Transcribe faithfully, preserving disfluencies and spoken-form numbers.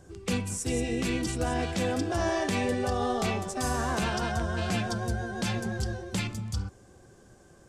It seems like a mighty long time.